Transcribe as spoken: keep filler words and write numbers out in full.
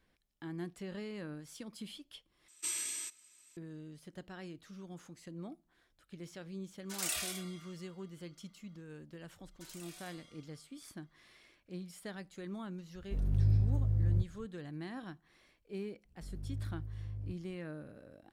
un intérêt euh, scientifique. Euh, cet appareil est toujours en fonctionnement. Donc, il a servi initialement à créer le niveau zéro des altitudes de la France continentale et de la Suisse. Et il sert actuellement à mesurer toujours le niveau de la mer. Et à ce titre, il est euh,